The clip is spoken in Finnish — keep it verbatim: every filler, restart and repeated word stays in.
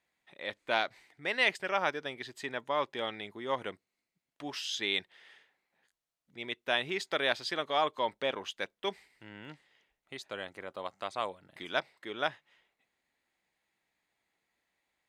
että meneekö ne rahat jotenkin sitten sinne valtion niin kuin johdon pussiin. Nimittäin historiassa silloin, kun Alko on perustettu. Mm. Historiankirjat ovat taas auenneet. Kyllä, kyllä.